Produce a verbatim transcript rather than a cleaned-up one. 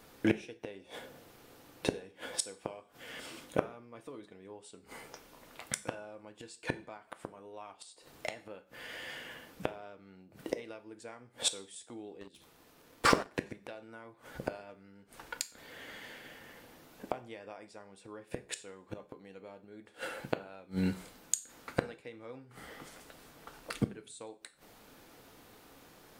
Really shit day today so far. Um, I thought it was going to be awesome. Um, I just came back from my last ever um, A-level exam, so school is practically done now. Um, and yeah, that exam was horrific, so that put me in a bad mood. Um, and then I came home, a bit of sulk,